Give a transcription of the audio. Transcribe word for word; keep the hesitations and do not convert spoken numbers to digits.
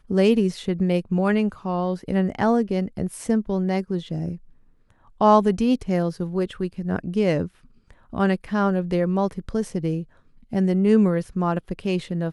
Ladies should make morning calls in an elegant and simple negligee, all the details of which we cannot give, on account of their multiplicity and the numerous modification of